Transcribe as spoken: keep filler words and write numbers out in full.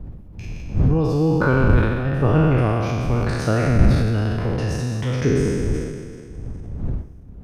Nur so können wir dem einfachen iranischen Volk zeigen, dass wir seine Proteste unterstützen.